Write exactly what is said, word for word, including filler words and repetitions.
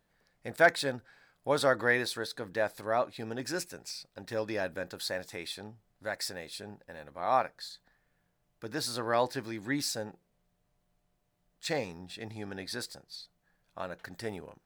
Infection was our greatest risk of death throughout human existence until the advent of sanitation, vaccination, and antibiotics. But this is a relatively recent change in human existence on a continuum.